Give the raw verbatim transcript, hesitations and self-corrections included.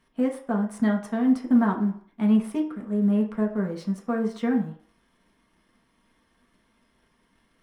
His thoughts now turned to the mountain, and he secretly made preparations for his journey.